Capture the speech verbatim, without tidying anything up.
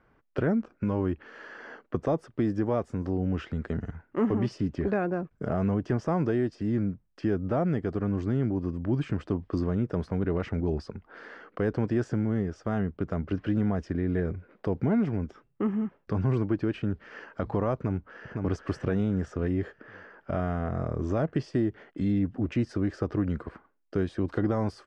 тренд новый — пытаться поиздеваться над злоумышленниками, угу. побесить их. Да, да. Но вы тем самым даете им те данные, которые нужны им будут в будущем, чтобы позвонить, там, условно говоря, вашим голосом. Поэтому вот если мы с вами там, предприниматели или топ-менеджмент, угу. то нужно быть очень аккуратным в распространении своих а, записей и учить своих сотрудников. То есть вот когда у нас